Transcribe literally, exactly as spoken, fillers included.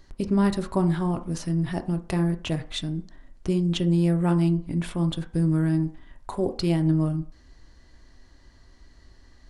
It might have gone hard with him had not Garrett Jackson, the engineer running in front of Boomerang, caught the animal.